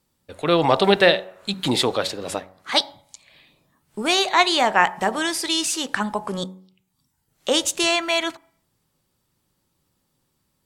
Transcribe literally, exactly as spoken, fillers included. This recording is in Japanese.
これをまとめて一気に紹介してください。はい。ウェイアリアが ダブリュースリーシー 勧告に エイチティーエムエル